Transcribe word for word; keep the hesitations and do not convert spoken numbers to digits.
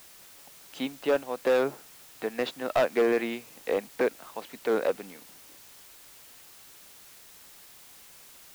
Kim Tian Hotel, the National Art Gallery, and Third Hospital Avenue.